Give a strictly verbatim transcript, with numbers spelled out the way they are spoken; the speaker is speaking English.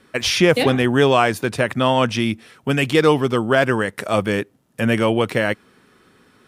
That shift yeah. when they realize the technology, when they get over the rhetoric of it and they go, okay, I